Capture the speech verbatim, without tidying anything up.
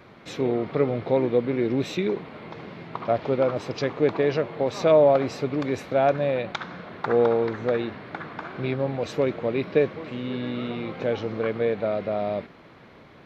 Su u prvom kolu dobili Rusiju, tako da nas očekuje težak posao, ali sa druge strane ovaj, mi imamo svoj kvalitet i kažem vreme je da, da